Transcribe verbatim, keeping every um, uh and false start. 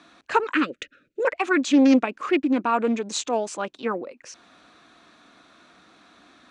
Come out. Whatever do you mean by creeping about under the stalls like earwigs?